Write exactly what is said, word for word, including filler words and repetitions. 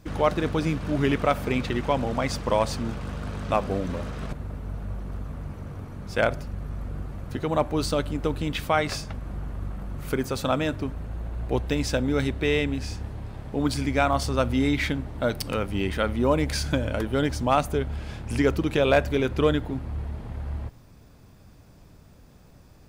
Corta e depois empurra ele pra frente ali com a mão mais próximo da bomba. Certo? Ficamos na posição aqui, então o que a gente faz? Freio de estacionamento, potência mil R P Ms. Vamos desligar nossas Aviation, uh, Aviation Avionics, Avionics Master. Desliga tudo que é elétrico e eletrônico.